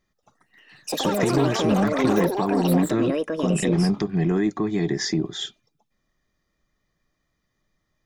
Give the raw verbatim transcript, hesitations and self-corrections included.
El tema es una mezcla de power metal con elementos melódicos y agresivos.